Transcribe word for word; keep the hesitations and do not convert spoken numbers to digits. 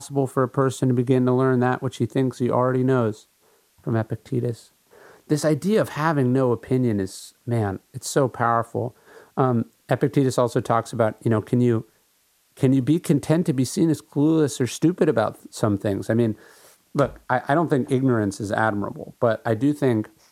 possible for a person to begin to learn that which he thinks he already knows, from Epictetus. This idea of having no opinion is, man, it's so powerful. Um, Epictetus also talks about, you know, can you can you be content to be seen as clueless or stupid about some things? I mean, look, I, I don't think ignorance is admirable, but I do think